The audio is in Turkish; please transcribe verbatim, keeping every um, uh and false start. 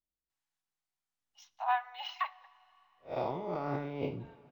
İster mi? Ama hani